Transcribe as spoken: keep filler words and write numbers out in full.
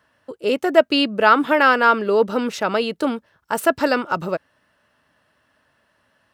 एतदपि ब्राह्मणानां लोभं शमयितुम् असफलम् अभवत्।